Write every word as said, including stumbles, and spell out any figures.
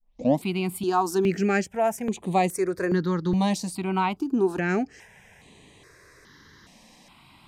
confidencia aos amigos mais próximos que vai ser o treinador do Manchester United no verão.